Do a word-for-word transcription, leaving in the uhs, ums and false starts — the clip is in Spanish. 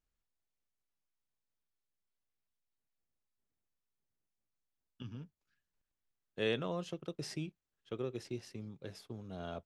Ujú. Eh, no, yo creo que sí. Yo creo que sí es, im- es una